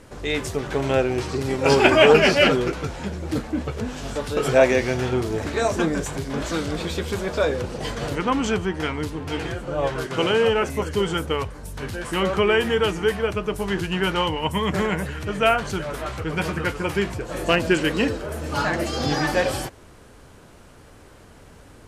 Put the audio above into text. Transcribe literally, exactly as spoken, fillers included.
Idź tą kamerę, jeśli nie mogę. Jak ja go nie lubię. Jasny jesteś, no co, musisz się przyzwyczaić. Wiadomo, że wygra. No, no, kolejny raz powtórzę to. I on kolejny raz wygra, to to powie, że nie wiadomo. To zawsze. To jest nasza taka tradycja. Pani też biegnie? Tak. Nie widać.